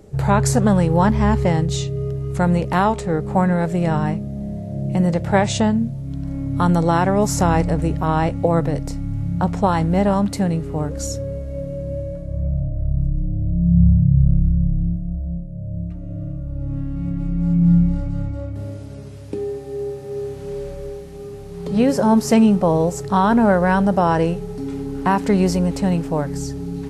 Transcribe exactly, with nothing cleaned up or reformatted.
approximately one half inch from the outer corner of the eye in the depression on the lateral side of the eye orbit. Apply mid-ohm tuning forks. Use ohm singing bowls on or around the body after using the tuning forks.